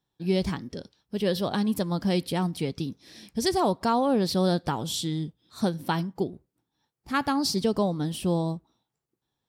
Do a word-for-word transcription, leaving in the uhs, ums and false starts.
约谈的，会觉得说啊你怎么可以这样决定。可是在我高二的时候的导师很反骨，他当时就跟我们说，